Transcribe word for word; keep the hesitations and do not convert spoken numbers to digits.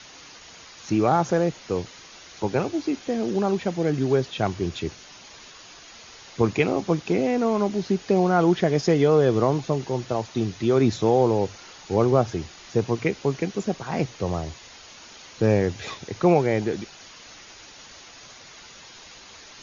si vas a hacer esto, ¿por qué no pusiste una lucha por el U S Championship? ¿Por qué no, por qué no, no pusiste una lucha, qué sé yo, de Bronson contra Austin Theory solo o algo así? O sea, ¿por qué, por qué entonces para esto, man? O sea, es como que...